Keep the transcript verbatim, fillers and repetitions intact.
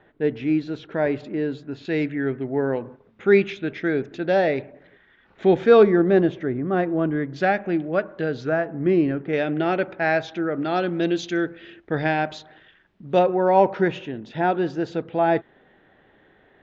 that Jesus Christ is the Savior of the world. Preach the truth. Today, fulfill your ministry. You might wonder exactly what does that mean? Okay, I'm not a pastor, I'm not a minister, perhaps, but we're all Christians. How does this apply?